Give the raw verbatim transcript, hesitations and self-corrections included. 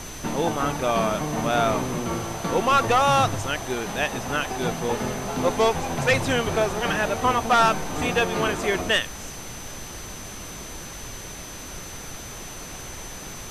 Oh my God. Wow. Oh my God. That's not good. That is not good, folks. But folks, stay tuned because we're going to have the Final Five. C W one is here next.